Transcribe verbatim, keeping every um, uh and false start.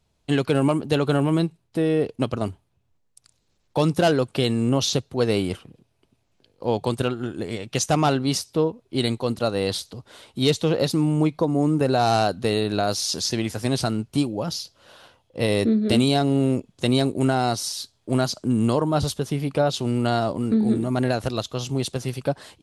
en lo que normal, de lo que normalmente, no, perdón, contra lo que no se puede ir o contra el- eh, que está mal visto ir en contra de esto. Y esto es muy común de la, de las civilizaciones antiguas. Eh, Ujú, tenían, tenían unas, unas normas específicas, una, un- una ujú, manera de hacer las cosas muy específica